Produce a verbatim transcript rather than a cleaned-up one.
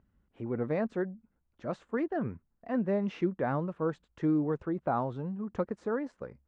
he would have answered, just free them, and then shoot down the first two or three thousand who took it seriously.